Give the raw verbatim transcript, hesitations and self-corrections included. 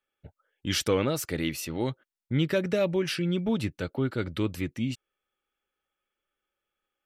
И что она, скорее всего, никогда больше не будет такой, как до две тысячи